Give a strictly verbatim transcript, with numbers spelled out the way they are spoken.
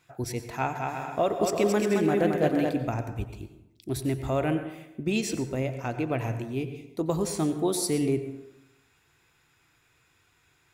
उसे था और उसके मन में मदद करने की बात भी थी। उसने फौरन बीस रुपये आगे बढ़ा दिए तो बहुत संकोच से ले